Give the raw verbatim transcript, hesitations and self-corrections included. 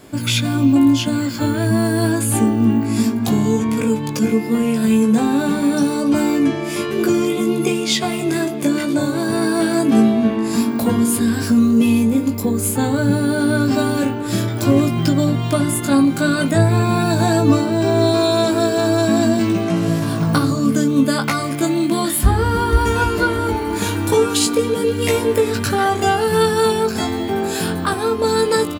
Ақшамын жағасың, құлпырып тұр ғой айналам, гүліндей шайнап даланың, қосағым менен қосағар, құтты боп басқан қадамым. Алдыңда алтын босағам, қош деймін енді қарағым, аманат